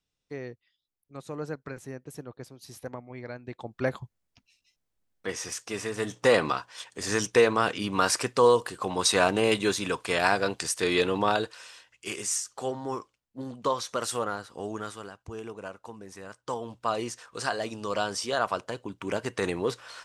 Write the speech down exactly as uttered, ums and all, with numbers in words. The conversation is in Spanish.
que no solo es el presidente, sino que es un sistema muy grande y complejo. Pues es que ese es el tema, ese es el tema y más que todo que como sean ellos y lo que hagan, que esté bien o mal, es como un- dos personas o una sola puede lograr convencer a todo un país. O sea, la ignorancia, la falta de cultura que tenemos